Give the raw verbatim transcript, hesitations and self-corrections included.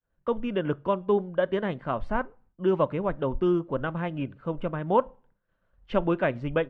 Công ty Điện lực Kon Tum đã tiến hành khảo sát đưa vào kế hoạch đầu tư của năm hai nghìn không trăm hai mươi mốt. Trong bối cảnh dịch bệnh